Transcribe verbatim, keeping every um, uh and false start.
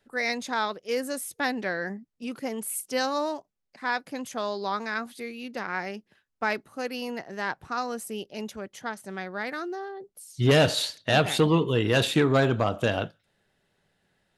grandchild is a spender, you can still have control long after you die by putting that policy into a trust. Am I right on that? Yes, absolutely. Okay. Yes, you're right about that.